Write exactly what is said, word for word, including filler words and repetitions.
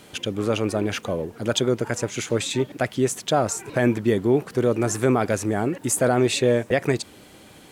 szczeblu zarządzania szkołą. A dlaczego edukacja przyszłości? Taki jest czas, pęd biegu, który od nas wymaga zmian i staramy się jak najczęściej